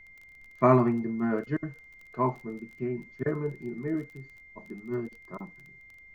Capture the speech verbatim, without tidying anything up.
Following the merger, Kaufman became chairman emeritus of the merged company.